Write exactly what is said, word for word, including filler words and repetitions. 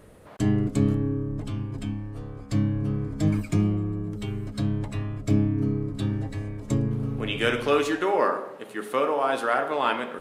When you go to close your door, if your photo eyes are out of alignment or